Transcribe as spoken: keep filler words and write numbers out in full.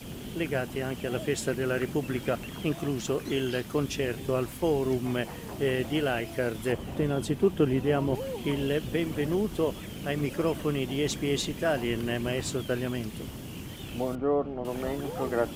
legati anche alla festa della Repubblica, incluso il concerto al forum eh, di Leichhardt. Innanzitutto gli diamo il benvenuto ai microfoni di S B S Italian, maestro Tagliamento. Buongiorno Domenico, grazie